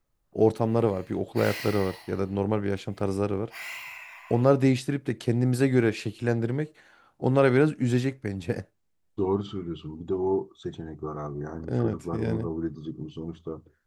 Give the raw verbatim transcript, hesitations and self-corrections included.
ortamları var, bir okul hayatları var ya da normal bir yaşam tarzları var. Onları değiştirip de kendimize göre şekillendirmek onlara biraz üzecek bence. Doğru söylüyorsun. Bir de o seçenek var abi. Yani Evet çocuklar bunu yani. kabul edecek mi sonuçta?